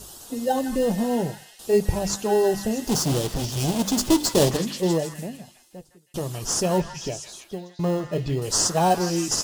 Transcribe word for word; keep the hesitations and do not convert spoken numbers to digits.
Yonder Home, a pastoral fantasy R P G which is kickstarting right now. That's for myself, Jeff Stormer, Adira Slattery,